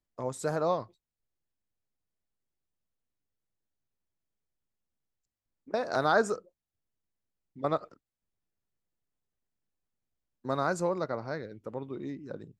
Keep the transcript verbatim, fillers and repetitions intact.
هو الساحل اه. ما انا عايز ما انا ما انا عايز اقول لك على حاجه، انت برضو ايه يعني،